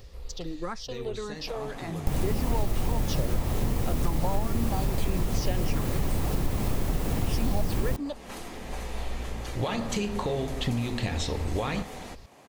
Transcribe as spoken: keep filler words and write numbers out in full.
in Russian literature and visual culture of the long nineteenth century. She has written... Why take coal to Newcastle? Why?